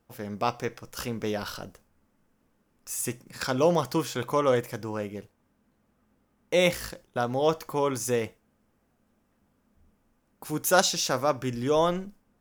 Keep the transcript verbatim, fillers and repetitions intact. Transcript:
ואמבפה פותחים ביחד. זה חלום רטוב של כל אוהד כדורגל. איך למרות כל זה, קבוצה ששווה ביליון